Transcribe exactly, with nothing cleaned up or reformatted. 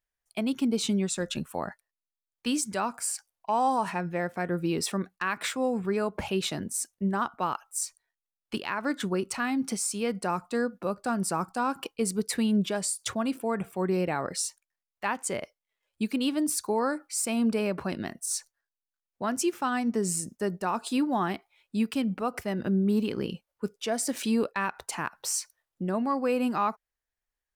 any condition you're searching for. These docs all have verified reviews from actual real patients, not bots. The average wait time to see a doctor booked on ZocDoc is between just twenty-four to forty-eight hours. That's it. You can even score same-day appointments. Once you find the, the doc you want, you can book them immediately with just a few app taps. No more waiting awkward.